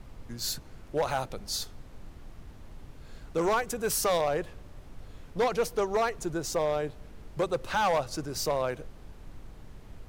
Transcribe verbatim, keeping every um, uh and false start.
what happens? The right to decide, not just the right to decide, but the power to decide